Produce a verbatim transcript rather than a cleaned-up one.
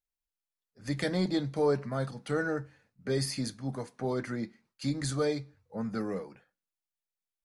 The Canadian poet Michael Turner based his book of poetry "Kingsway" on the road.